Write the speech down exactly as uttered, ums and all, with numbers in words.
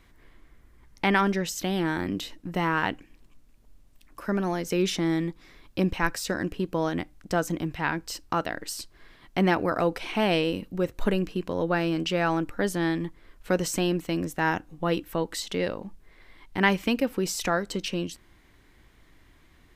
and understand that criminalization impacts certain people and it doesn't impact others, and that we're okay with putting people away in jail and prison for the same things that white folks do. And I think if we start to change,